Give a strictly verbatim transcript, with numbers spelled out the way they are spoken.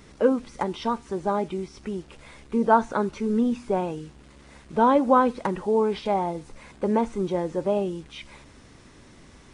Opes and shuts as I do speak, do thus unto me say, Thy white and hoarish airs, the messengers of age,